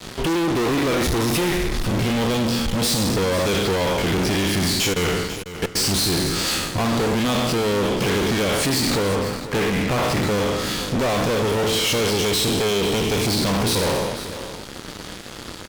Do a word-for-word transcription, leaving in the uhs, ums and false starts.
Dorit la dispoziție? În primul rând, nu sunt adeptul a pregătirii fizice exclusiv. Am combinat pregătirea fizică, tehnic-tactică, da, într-adevăr, șaizeci la sută de fizică am pus la